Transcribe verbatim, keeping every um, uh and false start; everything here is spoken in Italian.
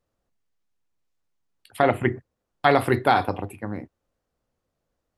Fai la, fri- fai la frittata praticamente.